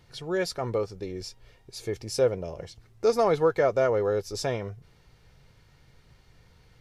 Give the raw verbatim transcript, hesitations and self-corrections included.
Risk on both of these is fifty-seven dollars. Doesn't always work out that way where it's the same.